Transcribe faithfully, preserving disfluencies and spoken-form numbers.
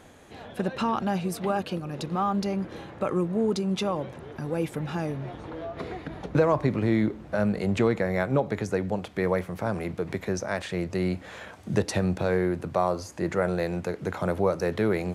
For the partner who's working on a demanding but rewarding job away from home. There are people who um, enjoy going out, not because they want to be away from family, but because actually the, the tempo, the buzz, the adrenaline, the, the kind of work they're doing